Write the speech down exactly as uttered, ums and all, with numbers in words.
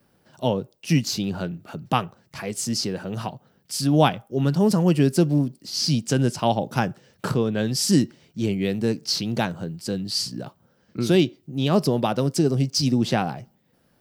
哦，剧情很很棒，台词写得很好之外，我们通常会觉得这部戏真的超好看，可能是演员的情感很真实啊、嗯、所以你要怎么把这个东西记录下来，